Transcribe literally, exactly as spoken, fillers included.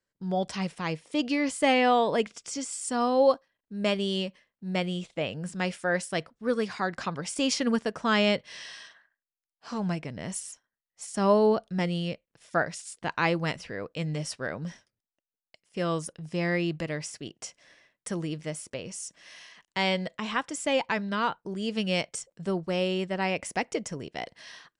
multi five-figure sale. Like just so many, many things. My first like really hard conversation with a client. Oh my goodness. So many firsts that I went through in this room. It feels very bittersweet to leave this space. And I have to say, I'm not leaving it the way that I expected to leave it.